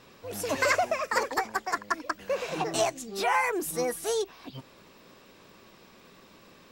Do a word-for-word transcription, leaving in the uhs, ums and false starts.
It's germs, Sissy.